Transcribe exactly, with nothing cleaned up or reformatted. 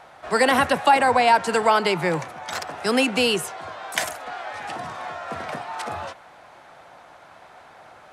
We're gonna have to fight our way out to the rendezvous. You'll need these.